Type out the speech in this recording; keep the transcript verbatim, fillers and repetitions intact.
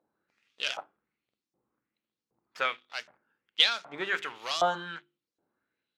Yeah. So, I, yeah, because you have to run